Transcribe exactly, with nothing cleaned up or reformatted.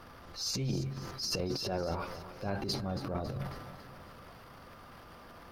"See," said Sarah, "that is my brother."